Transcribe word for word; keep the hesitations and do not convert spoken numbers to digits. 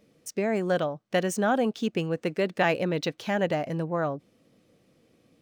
It's very little that is not in keeping with the good guy image of Canada in the world.